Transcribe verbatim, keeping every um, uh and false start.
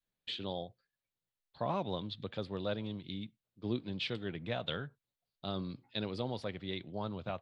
problems because we're letting him eat gluten and sugar together. Um, and it was almost like if he ate one without